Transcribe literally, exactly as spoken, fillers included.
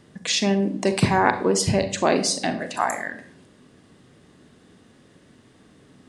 The cat was hit twice and retired.